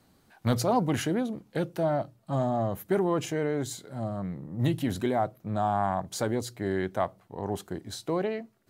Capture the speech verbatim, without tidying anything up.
Национал-большевизм – это, в первую очередь, некий взгляд на советский этап русской истории,